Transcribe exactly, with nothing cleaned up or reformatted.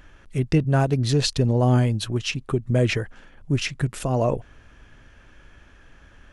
It did not exist in lines which he could measure, which he could follow.